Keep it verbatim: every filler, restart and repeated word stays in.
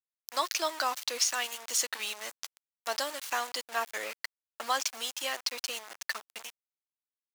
Not long after signing this agreement, Madonna founded Maverick, a multimedia entertainment company.